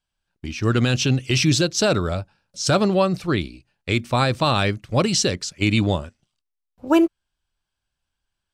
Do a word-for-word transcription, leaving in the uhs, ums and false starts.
Be sure to mention Issues Etc. seven one three, eight five five, two six eight one. When